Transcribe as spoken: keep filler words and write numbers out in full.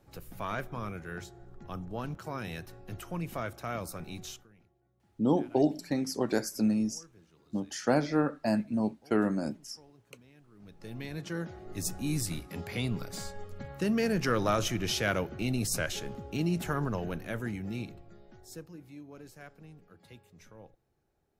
to five monitors on one client and twenty-five tiles on each screen. No old kings or destinies, no treasure and no pyramids. With Thin Manager is easy and painless. Thin Manager allows you to shadow any session, any terminal whenever you need. Simply view what is happening or take control.